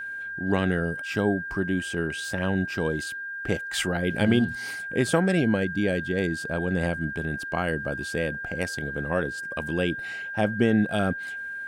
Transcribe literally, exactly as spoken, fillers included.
runner, show producer, sound choice picks, right? I mean, mm. so many of my D I Js, uh, when they haven't been inspired by the sad passing of an artist of late, have been uh,